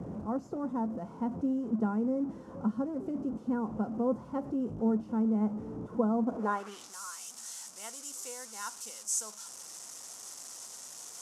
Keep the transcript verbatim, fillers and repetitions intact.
Our store has the Hefty Diamond, one hundred fifty count, but both Hefty or Chinette, twelve ninety-nine. Vanity Fair napkins. So